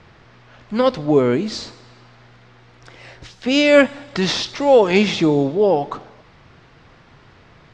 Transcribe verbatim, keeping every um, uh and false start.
not worries. Fear destroys your walk